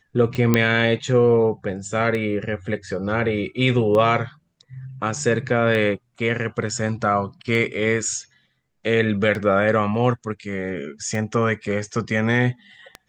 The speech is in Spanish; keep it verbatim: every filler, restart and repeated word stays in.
lo que me ha hecho pensar y reflexionar y, y dudar acerca de qué representa o qué es el verdadero amor, porque siento de que esto tiene